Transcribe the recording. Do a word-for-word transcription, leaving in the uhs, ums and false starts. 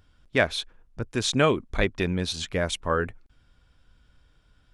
"Yes, but this note," piped in Missus Gaspard.